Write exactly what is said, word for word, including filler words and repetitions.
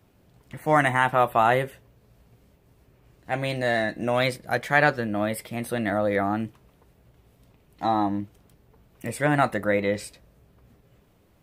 Four and a half out of five. I mean, the noise, I tried out the noise canceling earlier on. Um, it's really not the greatest.